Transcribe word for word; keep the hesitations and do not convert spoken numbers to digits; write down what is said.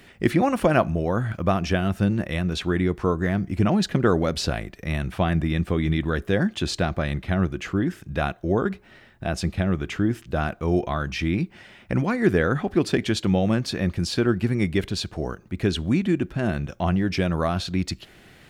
If you want to find out more about Jonathan and this radio program, you can always come to our website and find the info you need right there. Just stop by encounter the truth dot org. That's encounter the truth dot org. And while you're there, hope you'll take just a moment and consider giving a gift of support, because we do depend on your generosity to